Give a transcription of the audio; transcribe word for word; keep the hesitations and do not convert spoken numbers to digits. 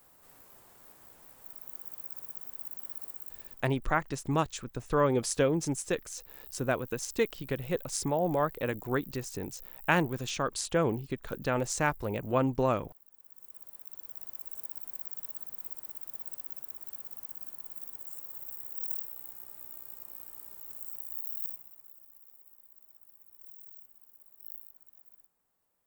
And he practiced much with the throwing of stones and sticks, so that with a stick he could hit a small mark at a great distance, and with a sharp stone he could cut down a sapling at one blow.